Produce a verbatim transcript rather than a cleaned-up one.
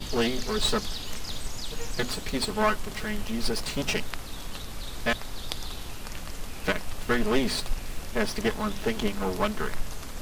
or separate. It's a piece of art portraying Jesus' teaching. And in fact, at the very least, it has to get one thinking or wondering.